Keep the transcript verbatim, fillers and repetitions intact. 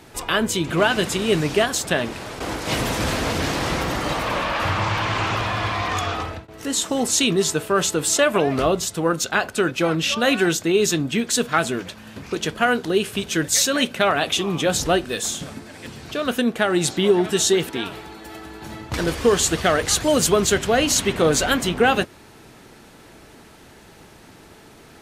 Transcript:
Anti-gravity in the gas tank. This whole scene is the first of several nods towards actor John Schneider's days in Dukes of Hazzard, which apparently featured silly car action just like this. Jonathan carries Beale to safety. And of course the car explodes once or twice because anti-gravity